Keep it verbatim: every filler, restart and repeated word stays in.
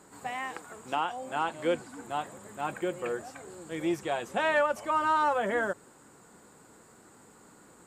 fat or not old. Not good. Not not good birds. Look at these guys. Hey, what's going on over here?